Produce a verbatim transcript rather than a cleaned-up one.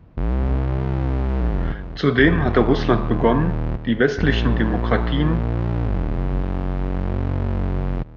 Zudem hatte Russland begonnen, die westlichen Demokratien